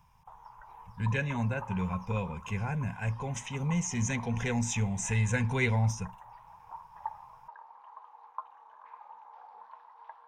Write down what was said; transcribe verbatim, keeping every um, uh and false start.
Le dernier en date, le rapport Keiran, a confirmé ces incompréhensions, ces incohérences.